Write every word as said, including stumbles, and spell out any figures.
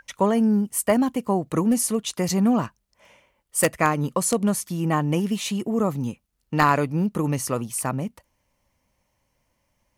Školení s tématikou Průmyslu čtyři tečka nula. Setkání osobností na nejvyšší úrovni. Národní průmyslový summit.